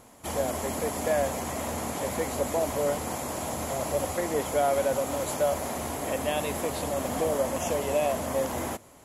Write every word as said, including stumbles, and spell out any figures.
Yeah, they fixed that. They fixed the bumper uh, for the previous driver that I messed up. And now they're fixing on the mirror. I'm going to show you that. And then